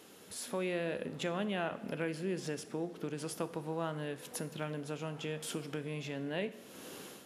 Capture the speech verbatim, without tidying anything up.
Swoje działania realizuje zespół, który został powołany w Centralnym Zarządzie Służby Więziennej.